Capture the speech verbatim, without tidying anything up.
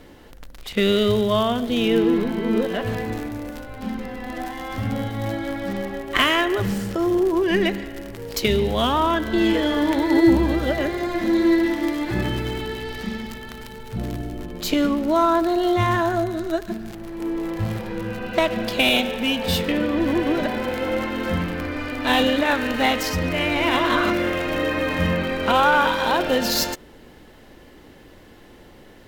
to want you. I'm a fool to want you, to want a love that can't be true, a love that's there, or others.